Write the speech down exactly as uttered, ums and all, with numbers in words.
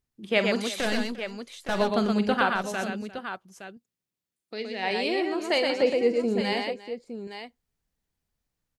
Que é muito estranho. Que é muito estranho. Tá voltando muito rápido, sabe? Muito rápido, sabe? Pois é, aí não sei, não sei se assim, né?